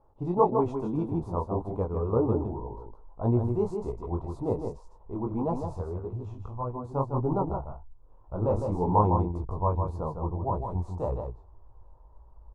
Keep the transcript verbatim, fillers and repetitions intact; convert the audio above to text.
He did not wish to leave himself altogether alone in the world, and if this Dick were dismissed, it would be necessary that he should provide himself with another, unless he were minded to provide himself with a wife instead.